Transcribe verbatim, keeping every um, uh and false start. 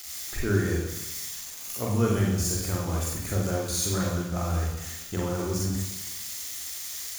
period of living the sitcom life because I was surrounded by, you know, when I was in